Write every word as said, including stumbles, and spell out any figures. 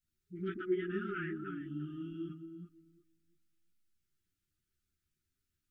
cincuenta millones de dólares.